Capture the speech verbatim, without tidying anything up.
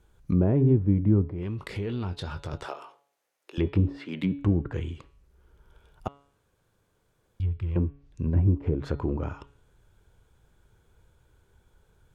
میں یہ video game کھیلنا چاہتا تھا لیکن سی ڈی ٹوٹ گئی۔ یہ گیم نہیں کھیل سکوں گا۔